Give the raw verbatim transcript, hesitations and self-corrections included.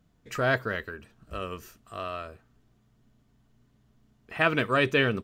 track record of uh, having it right there in the